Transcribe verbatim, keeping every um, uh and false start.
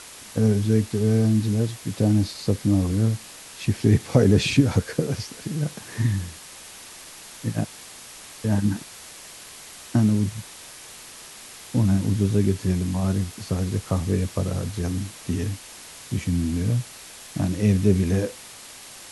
E, özellikle öğrenciler bir tanesi satın alıyor. Şifreyi paylaşıyor arkadaşlarıyla. Ya- Yani hani u- onu ucuza getirelim bari sadece kahveye para harcayalım diye düşünülüyor. Yani evde bile